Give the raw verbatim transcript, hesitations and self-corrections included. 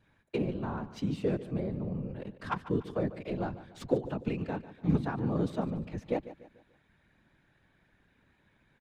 eller t-shirts med nogle kraftudtryk, eller sko, der blinker på samme måde som en kasket.